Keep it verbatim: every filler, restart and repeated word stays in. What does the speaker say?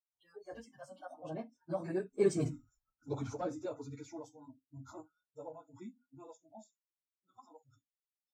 qu'il y a deux types de personnes qui n'apprendront jamais, l'orgueilleux et le timide. Donc il ne faut pas hésiter à poser des questions lorsqu'on craint d'avoir mal compris, ou bien lorsqu'on pense ne pas avoir compris.